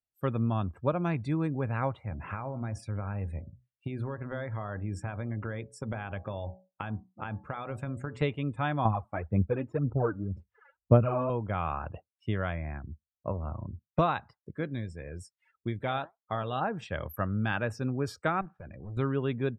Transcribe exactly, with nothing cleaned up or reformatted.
for the month. What am I doing without him? How am I surviving? He's working very hard. He's having a great sabbatical. I'm I'm proud of him for taking time off. I think that it's important. But oh God, here I am alone. But the good news is we've got our live show from Madison, Wisconsin. It was a really good